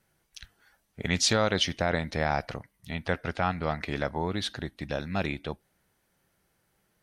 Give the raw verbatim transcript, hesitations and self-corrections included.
Iniziò a recitare in teatro, interpretando anche i lavori scritti dal marito.